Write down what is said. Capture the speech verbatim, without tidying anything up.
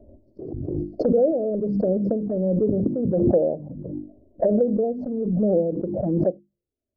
Today I understand something I didn't see before. Every blessing ignored becomes a